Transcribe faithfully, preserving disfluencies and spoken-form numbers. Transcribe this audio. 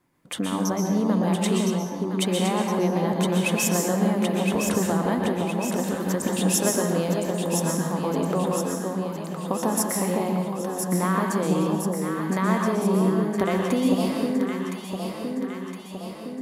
Czy naozaj vnímame, či, či reagujeme na či naše svedomie, či ho počúvame, cez naše svedomie, čo nám hovorí Boh. Otázka je nádej. Nádej pre tých,